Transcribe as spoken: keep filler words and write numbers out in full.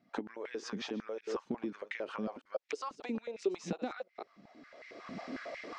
קבלו עסק שהם לא יצטרכו להתווכח עליו. בסוף פינגווין זו מסעדה.